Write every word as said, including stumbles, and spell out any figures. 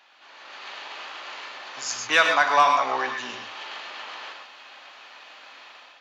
Сбер, на главного уйди.